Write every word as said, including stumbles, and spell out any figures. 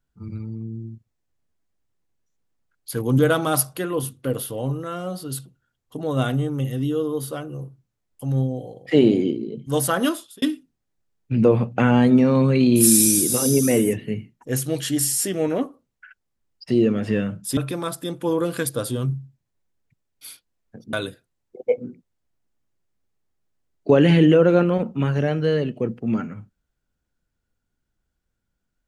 Mm, según yo era más que los personas, es como de año y medio, dos años, como Sí, dos años, ¿sí? dos años y dos años y medio, sí. Es muchísimo, ¿no? Sí, demasiado. Sí, el que más tiempo dura en gestación. Dale. ¿Cuál es el órgano más grande del cuerpo humano?